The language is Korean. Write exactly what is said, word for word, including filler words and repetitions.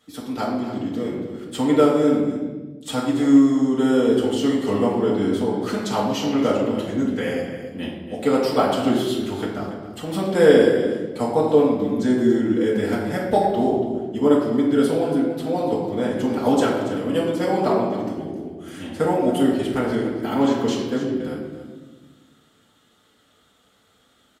있었던 다른 분들이든 정의당은 자기들의 정치적인 결과물에 대해서 큰 자부심을 가져도 되는데 네. 어깨가 쭉 앉혀져 있었으면 좋겠다. 총선 때 겪었던 문제들에 대한 해법도 이번에 국민들의 성원, 성원 덕분에 좀 나오지 않겠잖아요. 왜냐하면 새로운 당원들이 들어오고 네. 새로운 목소리 게시판에서 나눠질 것이기 때문입니다.